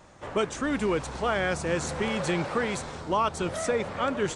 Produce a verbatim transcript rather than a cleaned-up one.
But true to its class, as speeds increase, lots of safe understeer